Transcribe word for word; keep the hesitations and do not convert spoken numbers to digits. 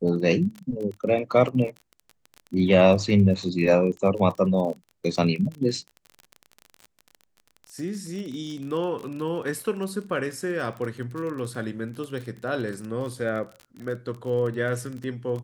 pues de ahí, eh, crean carne y ya sin necesidad de estar matando pues animales. Sí, sí, y no, no, esto no se parece a, por ejemplo, los alimentos vegetales, ¿no? O sea, me tocó ya hace un tiempo